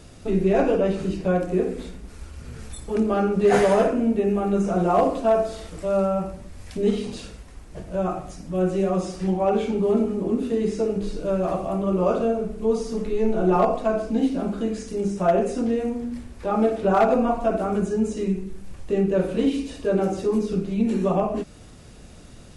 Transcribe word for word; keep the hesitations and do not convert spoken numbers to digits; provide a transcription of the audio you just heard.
die Wehrberechtigkeit gibt und man den Leuten, denen man es erlaubt hat, äh, nicht, äh, weil sie aus moralischen Gründen unfähig sind, äh, auf andere Leute loszugehen, erlaubt hat, nicht am Kriegsdienst teilzunehmen, damit klargemacht hat, damit sind sie dem, der Pflicht der Nation zu dienen überhaupt nicht